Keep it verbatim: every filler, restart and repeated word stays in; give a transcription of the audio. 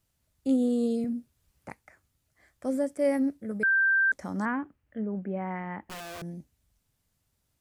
I tak. Poza tym lubię Tona, lubię um,